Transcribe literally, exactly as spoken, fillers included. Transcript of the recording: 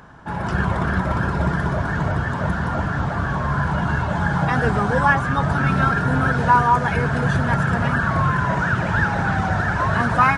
And there's a whole lot of smoke coming out. Who knows about all the air pollution that's coming? And fire